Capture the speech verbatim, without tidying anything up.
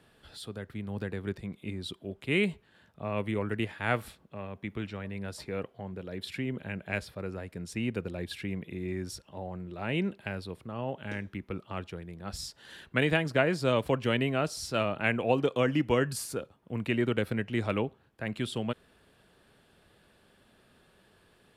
so that we know that everything is okay. Uh, we already have uh, people joining us here on the live stream, and as far as I can see that the live stream is online as of now and people are joining us. Many thanks guys uh, for joining us uh, and all the early birds, uh, unke liye to definitely hello. Thank you so much.